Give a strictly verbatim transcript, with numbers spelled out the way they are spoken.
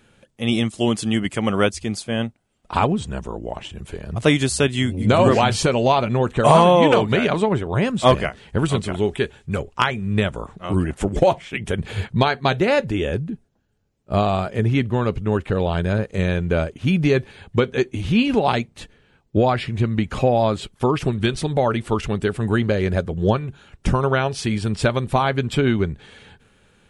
Any influence in you becoming a Redskins fan? I was never a Washington fan. I thought you just said you... you no, I said a lot of North Carolina. Oh, you know okay. me. I was always a Rams fan. Okay. Ever since okay. I was a little kid. No, I never okay. rooted for Washington. My my dad did, uh, and he had grown up in North Carolina, and uh, he did. But uh, he liked Washington because, first, when Vince Lombardi first went there from Green Bay and had the one turnaround season, seven five and two, and